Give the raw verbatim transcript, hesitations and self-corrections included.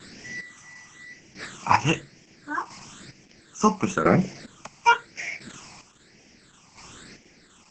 あれストップしたら